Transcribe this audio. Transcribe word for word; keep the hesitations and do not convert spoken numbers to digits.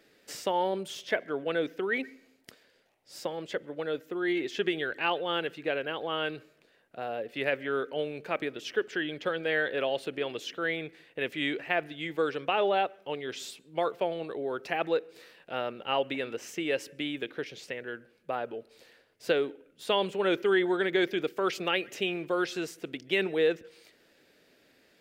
Psalms chapter one oh three. Psalm chapter one oh three. It should be in your outline if you got an outline. Uh, if you have your own copy of the scripture, you can turn there. It'll also be on the screen. And if you have the YouVersion Bible app on your smartphone or tablet, um, I'll be in the C S B, the Christian Standard Bible. So Psalms one oh three, we're going to go through the first nineteen verses to begin with.